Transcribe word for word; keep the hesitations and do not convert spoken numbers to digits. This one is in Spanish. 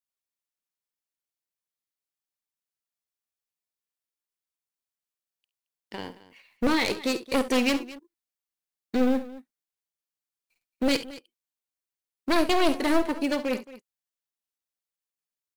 Ah, no, es que estoy bien. Ujú. Me, no, es que me distrae un poquito, pues.